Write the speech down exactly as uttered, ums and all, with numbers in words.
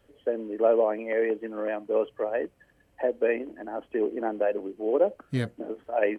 and the low-lying areas in and around Bells Parade have been and are still inundated with water. Yep. As I say,